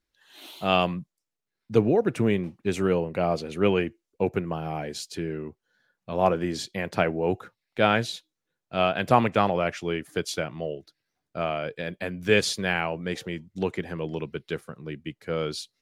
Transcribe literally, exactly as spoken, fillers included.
Um, the war between Israel and Gaza has really opened my eyes to a lot of these anti-woke guys. Uh, and Tom McDonald actually fits that mold. Uh, and, and this now makes me look at him a little bit differently because